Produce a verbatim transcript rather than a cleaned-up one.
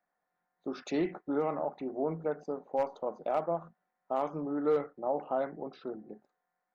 Zu Steg gehören auch die Wohnplätze Forsthaus Erbach, Hasenmühle, Nauheim und Schönblick.